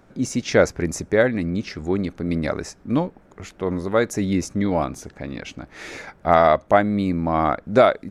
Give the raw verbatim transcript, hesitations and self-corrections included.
И сейчас принципиально ничего не поменялось. Но, что называется, есть нюансы, конечно. А помимо... Да,